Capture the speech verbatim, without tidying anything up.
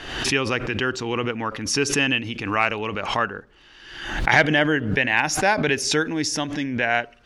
feels like the dirt's a little bit more consistent and he can ride a little bit harder. I haven't ever been asked that, but it's certainly something that